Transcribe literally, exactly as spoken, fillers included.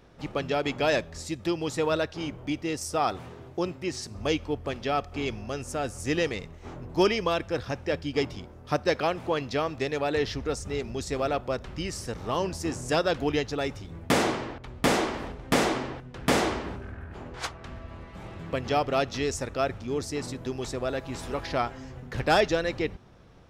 कि पंजाबी गायक सिद्धू मूसेवाला की बीते साल उनतीस मई को पंजाब के मनसा जिले में गोली मारकर हत्या की गई थी। हत्याकांड को अंजाम देने वाले शूटर्स ने मूसेवाला पर तीस राउंड से ज्यादा गोलियां चलाई थी। पंजाब राज्य सरकार की ओर से सिद्धू मूसेवाला की सुरक्षा घटाए जाने के